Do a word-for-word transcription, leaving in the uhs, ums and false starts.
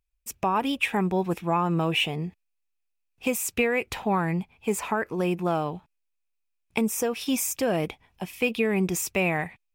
His body trembled with raw emotion. His spirit torn, his heart laid low. And so he stood, a figure in despair,